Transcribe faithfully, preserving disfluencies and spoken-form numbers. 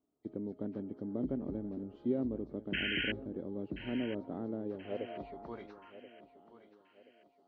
ditemukan dan dikembangkan oleh manusia merupakan anugerah dari Allah Subhanahu wa Ta'ala yang harus disyukuri.